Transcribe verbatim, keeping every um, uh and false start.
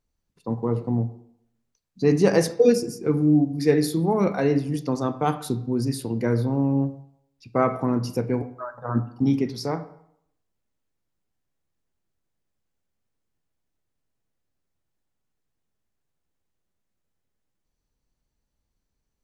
Je t'encourage vraiment. Vous allez dire, est-ce que c'est- vous, vous y allez souvent aller juste dans un parc, se poser sur le gazon, je sais pas, prendre un petit apéro, faire un pique-nique et tout ça?